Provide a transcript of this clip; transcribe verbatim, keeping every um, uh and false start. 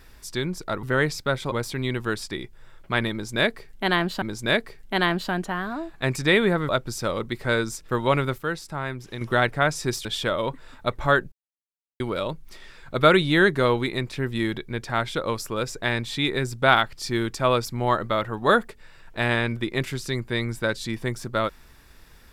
Students at Very Special Western University. My name is Nick. And I'm Sha- is Nick. And I'm Chantal. And today we have an episode because for one of the first times in GradCast history show, a part, you will. About a year ago, we interviewed Natasha Osalis, and she is back to tell us more about her work and the interesting things that she thinks about.